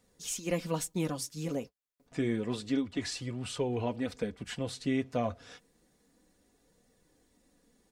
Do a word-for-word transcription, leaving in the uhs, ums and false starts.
sýrech vlastní rozdíly? Ty rozdíly u těch sýrů jsou hlavně v té tučnosti. Ta